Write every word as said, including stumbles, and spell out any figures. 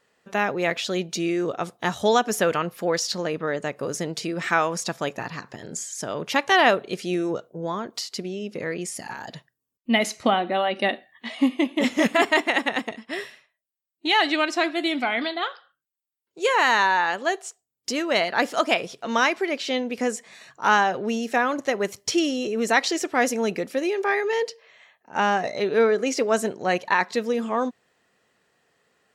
That we actually do a, a whole episode on forced labor that goes into how stuff like that happens. So check that out if you want to be very sad. Nice plug. I like it. Yeah. Do you want to talk about the environment now? Yeah, let's do it. I okay, my prediction, because uh, we found that with tea, it was actually surprisingly good for the environment, uh, it, or at least it wasn't like actively harmful.